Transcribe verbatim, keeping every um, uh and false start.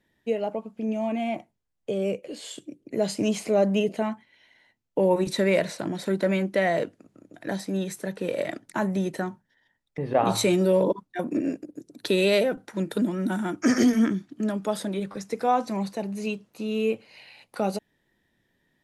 dire la propria opinione e s- la sinistra l'addita o viceversa, ma solitamente è la sinistra che addita Esatto. dicendo mm, che appunto non, non possono dire queste cose, devono star zitti, cosa